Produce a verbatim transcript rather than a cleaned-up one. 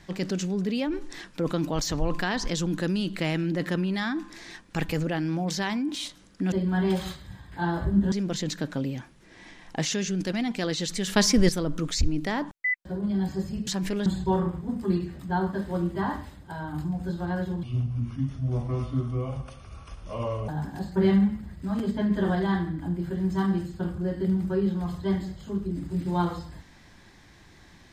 El que tots voldríem, però que en qualsevol cas és un camí que hem de caminar perquè durant molts anys no es mereix uh, les inversions que calia. Això juntament en què la gestió es faci des de la proximitat. Catalunya necessita s'han fet un transport públic d'alta qualitat, uh, moltes vegades ho simplifico la frase de uh... esperem, no? I estem treballant en diferents àmbits per poder tenir un país on els trens surtin puntuals